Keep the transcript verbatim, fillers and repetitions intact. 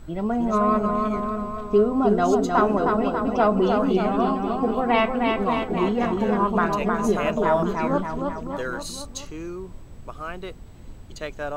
thì nó mới ngon. Chứ mà nấu xong rồi mới không cho bí thì nó không có ra cái ngọt bí ăn không ngon bằng cái việc xào bí trước.